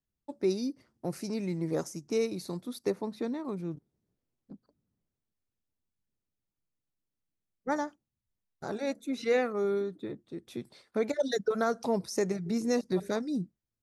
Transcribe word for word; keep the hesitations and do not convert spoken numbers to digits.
Au pays ont fini l'université, ils sont tous des fonctionnaires aujourd'hui. Voilà. Allez, tu gères, euh, tu, tu- tu- regarde les Donald Trump, c'est des business de famille.